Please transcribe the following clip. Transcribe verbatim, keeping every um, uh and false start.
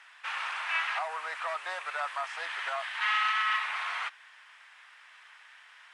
I would have been caught dead, but that's my safety belt.